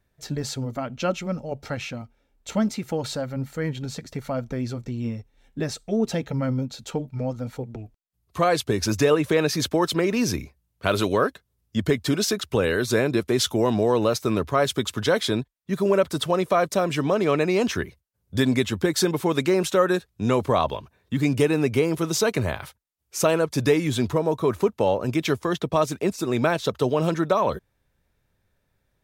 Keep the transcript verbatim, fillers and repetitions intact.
to listen without judgment or pressure, twenty-four seven, three hundred sixty-five days of the year. Let's all take a moment to talk more than football. PrizePicks is daily fantasy sports made easy. How does it work? You pick two to six players, and if they score more or less than their PrizePicks projection, you can win up to twenty-five times your money on any entry. Didn't get your picks in before the game started? No problem. You can get in the game for the second half. Sign up today using promo code FOOTBALL and get your first deposit instantly matched up to one hundred dollars.